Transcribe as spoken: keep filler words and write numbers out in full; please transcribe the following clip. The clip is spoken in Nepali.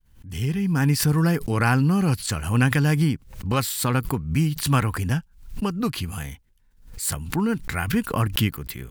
धेरै मानिसहरूलाई ओह्राल्न र चढाउनका लागि बस सडकको बिचमा रोकिँदा म दुखी भएँ। सम्पूर्ण ट्राफिक अड्किएको थियो।